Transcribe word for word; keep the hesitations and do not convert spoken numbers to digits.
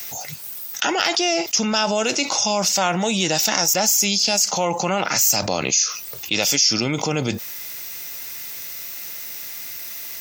اما اگه تو موارد کارفرما یه دفعه از دست یکی از کارکنان عصبانی شد، یه دفعه شروع میکنه به